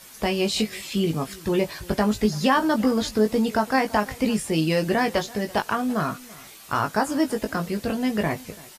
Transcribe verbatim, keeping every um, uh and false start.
настоящих фильмов, то ли потому что явно было, что это не какая-то актриса ее играет, а что это она. А оказывается, это компьютерный график.